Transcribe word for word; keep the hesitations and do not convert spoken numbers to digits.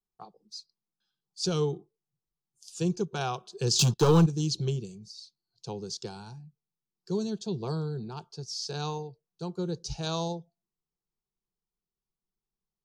problems. So think about, as you go into these meetings, I told this guy, go in there to learn, not to sell. Don't go to tell.